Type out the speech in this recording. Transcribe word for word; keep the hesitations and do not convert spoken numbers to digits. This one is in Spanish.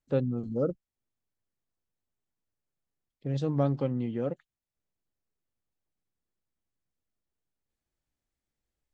En New York. ¿Tienes un banco en New York?